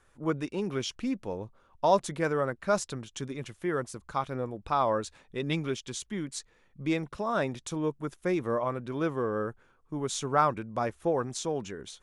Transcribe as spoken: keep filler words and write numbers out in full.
With the English people, altogether unaccustomed to the interference of continental powers in English disputes, be inclined to look with favor on a deliverer who was surrounded by foreign soldiers?